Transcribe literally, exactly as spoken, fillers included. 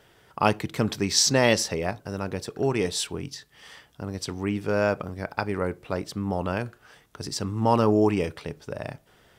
I could come to these snares here, and then I go to Audio Suite, and I go to Reverb, and I go Abbey Road Plates Mono, because it's a mono audio clip there.